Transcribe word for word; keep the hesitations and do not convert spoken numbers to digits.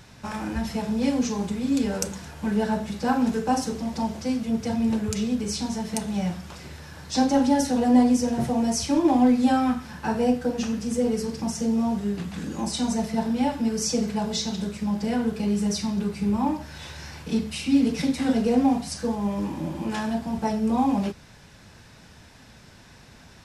Un infirmier aujourd'hui, euh, on le verra plus tard, ne peut pas se contenter d'une terminologie des sciences infirmières. J'interviens sur l'analyse de l'information en lien avec, comme je vous le disais, les autres enseignements de, de, en sciences infirmières, mais aussi avec la recherche documentaire, localisation de documents, et puis l'écriture également, puisqu'on on a un accompagnement. On est